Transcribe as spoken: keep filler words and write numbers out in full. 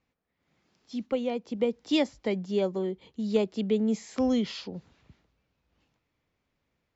типа я тебя тесто делаю я тебя не слышу